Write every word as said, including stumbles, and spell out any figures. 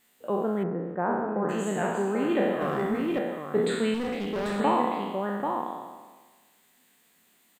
openly discussed or even agreed upon between the people involved.